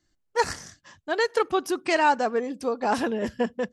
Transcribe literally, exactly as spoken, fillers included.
Non è troppo zuccherata per il tuo cane.